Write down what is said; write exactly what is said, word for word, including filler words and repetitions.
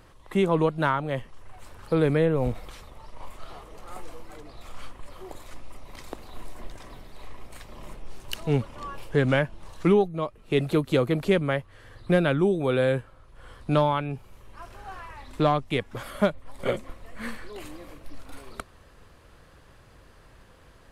ที่เขาลดน้ำไงก็เลยไม่ได้ลงอืมเห็นไหมลูกเนาะเห็นเขียวๆเข้มๆไหมนั่นน่ะลูกหมดเลยนอนรอเก็บ